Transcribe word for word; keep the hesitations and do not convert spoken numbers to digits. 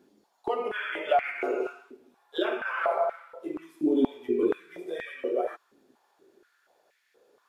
contrat bi la lan ci bis moo leen dimbali gis nañ ko bàyyi